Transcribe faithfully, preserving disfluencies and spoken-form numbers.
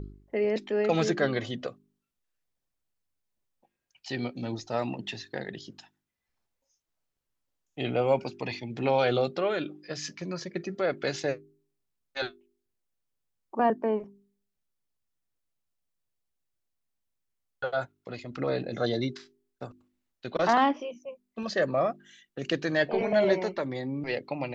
Sería estuve como ese cangrejito. Sí, me, me gustaba mucho ese cangrejito. Y luego, pues, por ejemplo, el otro, el, es que no sé qué tipo de pez es. El, ¿Cuál pez? por ejemplo, el, el rayadito. ¿Te acuerdas Ah, sí, sí. cómo se llamaba? El que tenía como una aleta Eh, también, veía como en